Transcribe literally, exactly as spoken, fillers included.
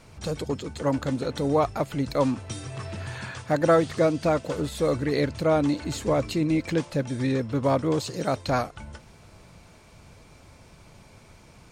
ተጥቁጥጥሮም ከም ዘእተዋ ኣፍሊጦም ሃገራዊት ጋንታ ኩዕሶ እግሪ ኤርትራ ንኢስዋቲኒ ክልተ ብባዶ ስዒራታ